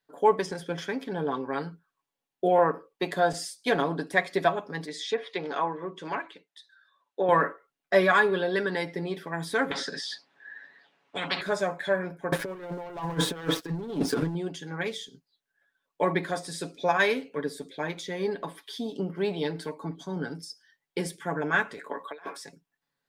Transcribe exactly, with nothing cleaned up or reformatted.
core business will shrink in the long run, or because, you know, the tech development is shifting our route to market, or A I will eliminate the need for our services, or because our current portfolio no longer serves the needs of a new generation, or because the supply or the supply chain of key ingredients or components is problematic or collapsing.